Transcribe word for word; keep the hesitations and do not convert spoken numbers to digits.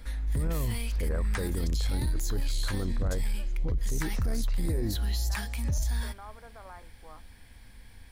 Well, said Alfredo in tones of brisk commonplace. What did it say to you?